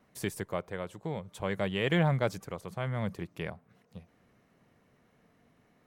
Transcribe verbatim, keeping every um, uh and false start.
수 있을 것 같아가지고 저희가 예를 한 가지 들어서 설명을 드릴게요. 예.